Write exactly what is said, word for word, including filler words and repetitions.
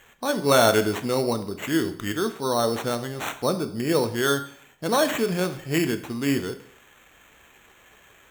I'm glad it is no one but you, Peter, for I was having a splendid meal here, and I should have hated to leave it.